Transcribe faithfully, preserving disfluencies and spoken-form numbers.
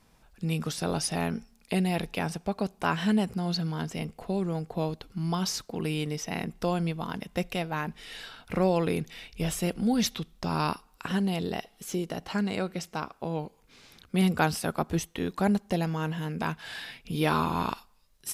niin kuin sellaiseen energiaan. Se pakottaa hänet nousemaan siihen quote-unquote maskuliiniseen, toimivaan ja tekevään rooliin, ja se muistuttaa hänelle siitä, että hän ei oikeastaan ole miehen kanssa, joka pystyy kannattelemaan häntä, ja